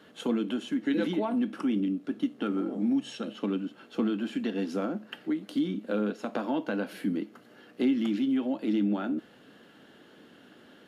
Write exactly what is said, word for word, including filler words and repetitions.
sur le dessus. Une vie, quoi? Une pruine, une petite euh, oh. mousse sur le, sur le dessus des raisins oui. qui euh, s'apparente à la fumée. Et les vignerons et les moines